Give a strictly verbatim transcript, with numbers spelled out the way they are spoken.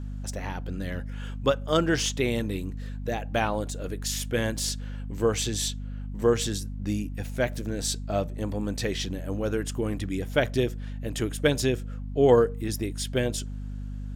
has to happen there. But understanding that balance of expense versus versus the effectiveness of implementation, and whether it's going to be effective and too expensive, or is the expense